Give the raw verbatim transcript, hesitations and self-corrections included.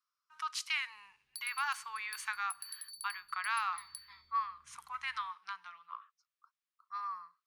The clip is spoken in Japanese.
ト地点ではそういう差があるから、うんうん、そこでのなんだろうな、うん、